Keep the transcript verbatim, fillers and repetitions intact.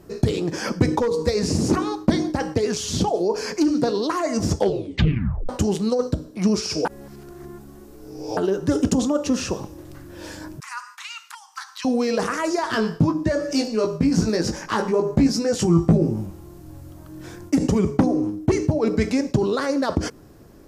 thing, because there is something that they saw in the life of that was not usual. It was not usual. You will hire and put them in your business, and your business will boom. It will boom. People will begin to line up.